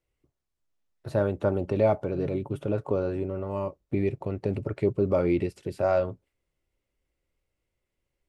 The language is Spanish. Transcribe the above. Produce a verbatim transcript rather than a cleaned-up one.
O sea, eventualmente le va a perder el gusto a las cosas y uno no va a vivir contento porque pues va a vivir estresado.